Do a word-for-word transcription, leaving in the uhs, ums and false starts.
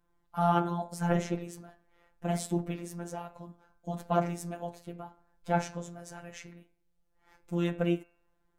Áno, zhrešili sme, prestúpili sme zákon, odpadli sme od teba, ťažko sme zarešili. Tvoje príkazy